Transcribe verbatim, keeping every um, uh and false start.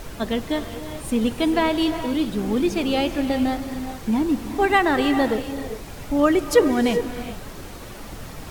മകൾക്ക് സിലിക്കൺ വാലിയിൽ ഒരു ജോലി ശരിയായിട്ടുണ്ടെന്ന് ഞാൻ ഇപ്പോഴാണ് അറിയുന്നത്. പൊളിച്ചു മോനെ.